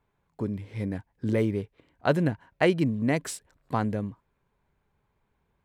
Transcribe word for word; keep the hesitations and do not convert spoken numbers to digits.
ꯀꯨꯟ ꯍꯦꯟꯅ ꯂꯩꯔꯦ, ꯑꯗꯨꯅ ꯑꯩꯒꯤ ꯅꯦꯛꯁ ꯄꯥꯟꯗꯝ